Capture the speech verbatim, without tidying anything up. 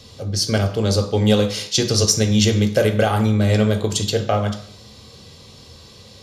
aby jsme na to nezapomněli, že to zase není, že my tady bráníme jenom jako přečerpávač